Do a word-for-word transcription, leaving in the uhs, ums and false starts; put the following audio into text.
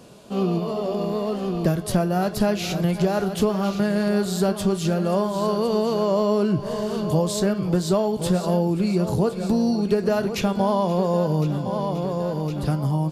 در طلعتش نگر تو همه عزت و جلال، قاسم به ذات عالی خود بوده در کمال. تنها